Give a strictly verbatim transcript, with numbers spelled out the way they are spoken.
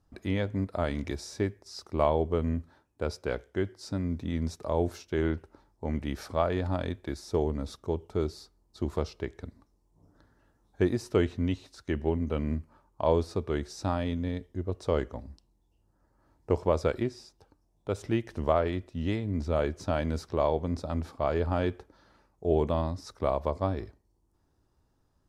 irgendein Gesetz glauben, das der Götzendienst aufstellt, um die Freiheit des Sohnes Gottes zu verstecken. Er ist durch nichts gebunden, außer durch seine Überzeugung. Doch was er ist, das liegt weit jenseits seines Glaubens an Freiheit oder Sklaverei.